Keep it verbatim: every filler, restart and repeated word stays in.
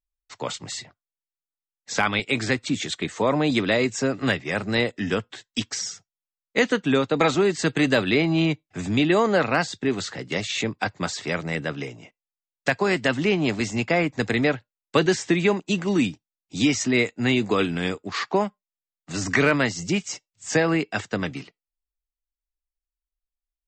в космосе. Самой экзотической формой является, наверное, лед Икс. Этот лед образуется при давлении в миллионы раз превосходящем атмосферное давление. Такое давление возникает, например, под острием иглы, если на игольное ушко взгромоздить целый автомобиль.